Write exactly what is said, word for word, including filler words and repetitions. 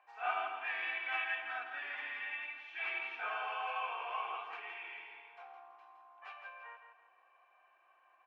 Something in the things she shows me.